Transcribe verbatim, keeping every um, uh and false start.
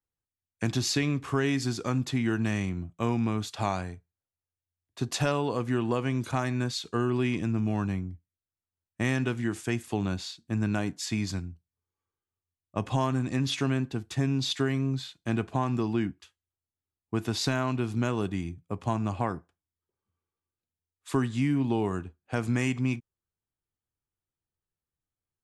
and to sing praises unto your name, O Most High, to tell of your loving kindness early in the morning, and of your faithfulness in the night season, upon an instrument of ten strings and upon the lute, with the sound of melody upon the harp. For you, Lord, have made me